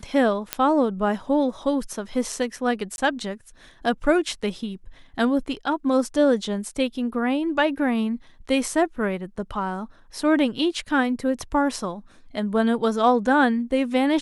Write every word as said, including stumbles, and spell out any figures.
Hill, followed by whole hosts of his six-legged subjects, approached the heap, and with the utmost diligence, taking grain by grain, they separated the pile, sorting each kind to its parcel, and when it was all done, they vanished